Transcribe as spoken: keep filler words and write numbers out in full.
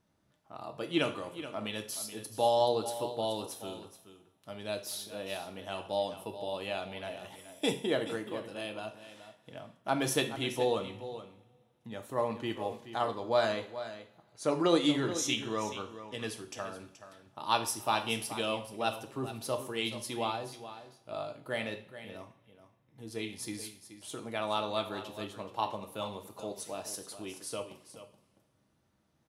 Uh, but you don't grow. You don't I mean, it's I mean, it's, it's ball, it's football, it's food. It's food. I mean, that's uh, yeah. I mean, how ball and football. Yeah, I mean, I, I you had a great quote today about you know I miss hitting people and you know throwing people out of the way. So really eager to see Grover in his return. Uh, obviously, five games to go, left to prove himself free agency wise. Uh, granted, you know his agency's certainly got a lot of leverage if they just want to pop on the film with the Colts last six weeks. So.